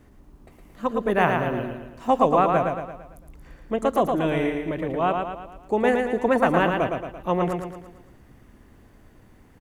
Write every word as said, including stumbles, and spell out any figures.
ถ้ากูไปด่ามันเท่ากับว่าแบบมันก็จบเลยหมายถึงว่ากูไม่กูก็ไม่สามารถแบบเอามัน